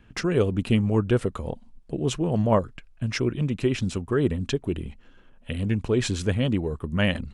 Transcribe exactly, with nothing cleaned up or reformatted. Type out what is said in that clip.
trail became more difficult, but was well marked and showed indications of great antiquity, and in places the handiwork of man.